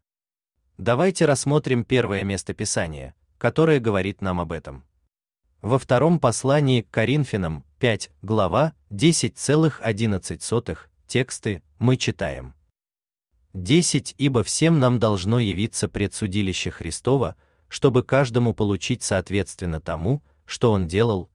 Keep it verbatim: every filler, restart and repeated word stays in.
Давайте рассмотрим первое место Писания, которое говорит нам об этом. Во втором послании к Коринфянам, пять, глава, десять целых одиннадцать сотых, тексты, мы читаем. десять Ибо всем нам должно явиться предсудилище Христова, чтобы каждому получить соответственно тому, что он делал,